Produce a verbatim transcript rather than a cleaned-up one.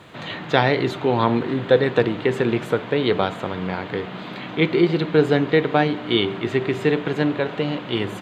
चाहे इसको हम इतने तरीके से लिख सकते हैं, ये बात समझ में आ गई। इट इज़ रिप्रेजेंटेड बाय ए, इसे किससे रिप्रेजेंट करते हैं? ए से।